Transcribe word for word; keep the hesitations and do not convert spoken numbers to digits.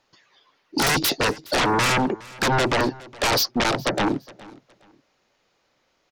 Each with a named pinnable taskbar button.